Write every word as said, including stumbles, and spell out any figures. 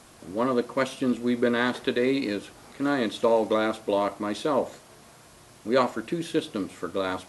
One of the questions we've been asked today is, can I install glass block myself? We offer two systems for glass